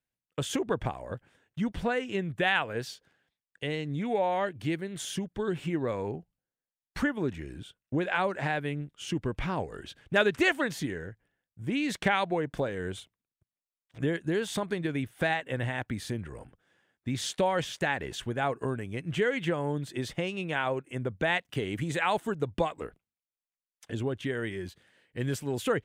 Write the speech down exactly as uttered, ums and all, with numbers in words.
a superpower. You play in Dallas, and you are given superhero privileges without having superpowers. Now, the difference here, these Cowboy players, there, there's something to the fat and happy syndrome, the star status without earning it. And Jerry Jones is hanging out in the Bat Cave. He's Alfred the Butler, is what Jerry is in this little story.